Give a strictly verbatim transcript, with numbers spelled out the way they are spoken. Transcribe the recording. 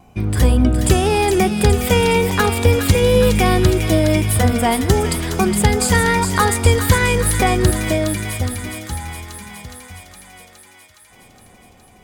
Bringt Tee mit den Feen auf den Fliegenpilzen, sein Hut und sein Schal aus den feinsten Pilzen.